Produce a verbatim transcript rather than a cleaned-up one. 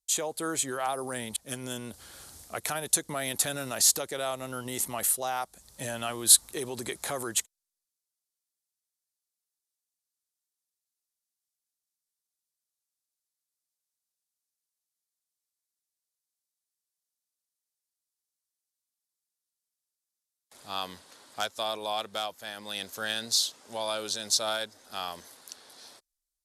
shelters, you're out of range. And then I kind of took my antenna and I stuck it out underneath my flap, and I was able to get coverage. Um, I thought a lot about family and friends while I was inside. Um,